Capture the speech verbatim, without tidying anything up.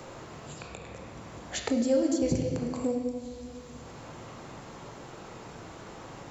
что делать если пукнул